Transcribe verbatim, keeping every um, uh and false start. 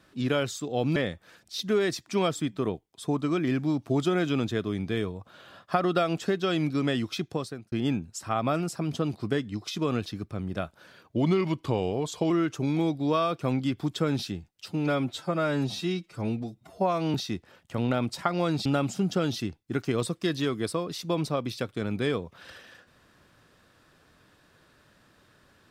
일할 수 없네 치료에 집중할 수 있도록 소득을 일부 보전해주는 제도인데요. 하루당 최저임금의 육십 퍼센트인 사만 삼천구백육십 원을 지급합니다. 오늘부터 서울 종로구와 경기 부천시, 충남 천안시, 경북 포항시, 경남 창원시, 전남 순천시 이렇게 여섯 개 지역에서 시범 사업이 시작되는데요.